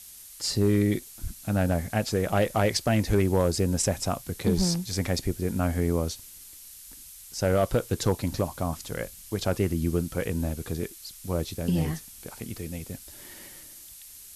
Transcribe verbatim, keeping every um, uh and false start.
to oh, no no actually I, I explained who he was in the setup because mm-hmm. just in case people didn't know who he was. So I put the talking clock after it, which ideally you wouldn't put in there because it's words you don't yeah. need, but I think you do need it.